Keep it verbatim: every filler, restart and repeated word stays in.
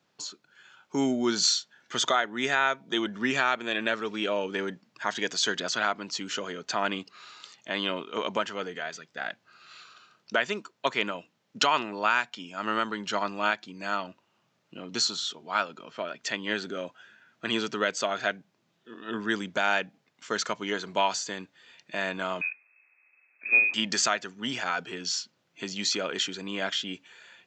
who was prescribed rehab, they would rehab and then inevitably, oh, they would have to get the surgery. That's what happened to Shohei Ohtani and, you know, a bunch of other guys like that. But I think, okay, no, John Lackey. I'm remembering John Lackey now. You know, this was a while ago, probably like ten years ago, when he was with the Red Sox, had a really bad first couple years in Boston, and um, he decided to rehab his his U C L issues, and he actually